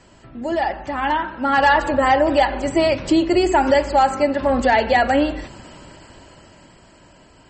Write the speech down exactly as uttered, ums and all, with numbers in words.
Bullet Thane Maharashtra घायल हो गया, जिसे ठीकरी सामुदायिक स्वास्थ्य केंद्र पहुंचाया गया। वहीं